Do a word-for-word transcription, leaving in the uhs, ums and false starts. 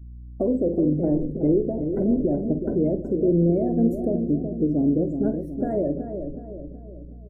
Außerdem herrscht reger Pendlerverkehr zu den näheren Städten, besonders nach Steyr.